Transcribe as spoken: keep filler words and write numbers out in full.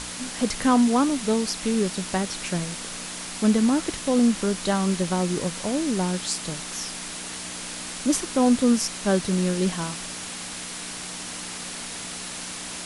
had come one of those periods of bad trade, when the market falling brought down the value of all large stocks. Mister Thornton's fell to nearly half.